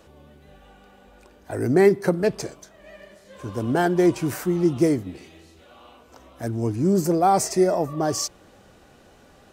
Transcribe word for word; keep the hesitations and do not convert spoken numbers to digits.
I remain committed to the mandate you freely gave me and will use the last year of my